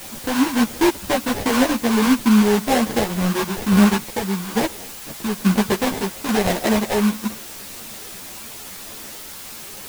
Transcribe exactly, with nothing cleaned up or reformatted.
famille de suites professionnelles économiques qui ne pas en faire dans les décisions d'extrait des visas, qui est une compétence fédérale. Alors, euh,